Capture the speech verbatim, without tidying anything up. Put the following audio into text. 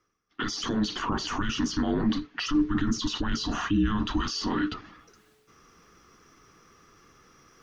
As Tom's frustrations mount, Chip begins to sway Sophia to his side.